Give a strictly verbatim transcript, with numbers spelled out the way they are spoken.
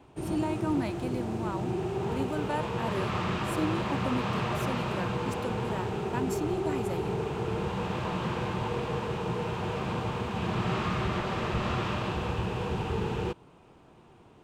सिलाइ गावनाय गेलेमुआव रिभल्भार आरो सेमि अट'मेटिक सोलिग्रा पिस्तलफोरा बांसिनै बाहायजायो।